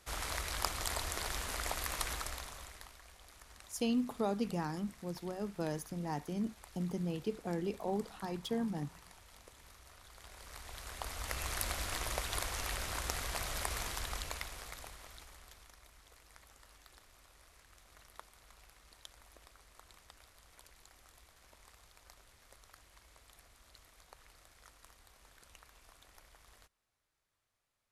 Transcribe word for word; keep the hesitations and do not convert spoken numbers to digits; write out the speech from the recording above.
Saint Chrodegang was well versed in Latin and the native Early Old High German.